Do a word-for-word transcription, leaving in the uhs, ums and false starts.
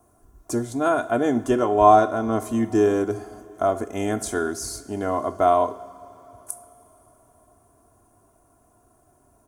There's not, I didn't get a lot, I don't know if you did, of answers, you know, about